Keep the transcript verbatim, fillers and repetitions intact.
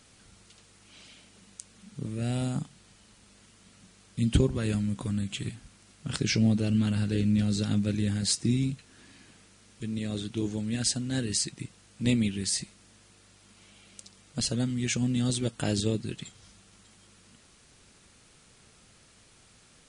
و اینطور بیان میکنه که وقتی شما در مرحله نیاز اولیه هستی به نیاز دومی اصلا نرسیدی، نمیرسی. مثلا میگه شما نیاز به غذا داری،